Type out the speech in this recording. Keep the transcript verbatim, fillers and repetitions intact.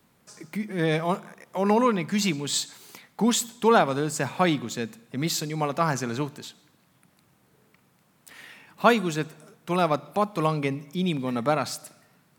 on oluline küsimus, kust tulevad üldse haigused ja mis on Jumala tahe selle suhtes. Haigused tulevad patulangenud inimkonna pärast.